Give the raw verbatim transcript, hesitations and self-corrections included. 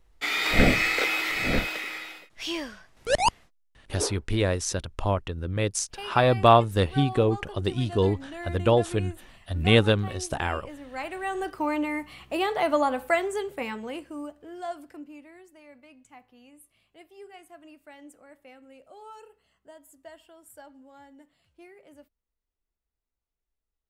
Cassiopeia is set apart in the midst, high above the he-goat or the eagle and the dolphin, and near them is the arrow. Is right around the corner, and I have a lot of friends and family who love computers. They are big techies. And if you guys have any friends or family or that special someone, here is a